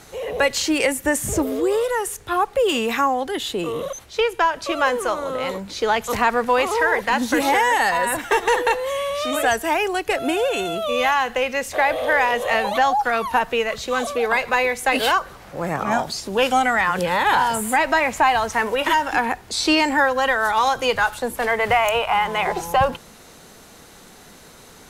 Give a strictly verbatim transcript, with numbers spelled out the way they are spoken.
But she is the sweetest puppy. How old is she? She's about two months old, and she likes to have her voice heard, that's for yes. sure. She says, hey, look at me. Yeah, they described her as a Velcro puppy, that she wants to be right by your side. Oh, well, well she's wiggling around. Yes. Um, right by your side all the time. We have, a, she and her litter are all at the adoption center today, and they are so cute.